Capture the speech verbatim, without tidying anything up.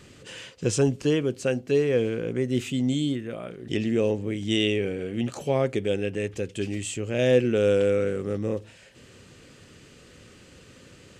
Sa sainteté, votre sainteté euh, avait défini, il lui a envoyé euh, une croix que Bernadette a tenue sur elle euh, au moment...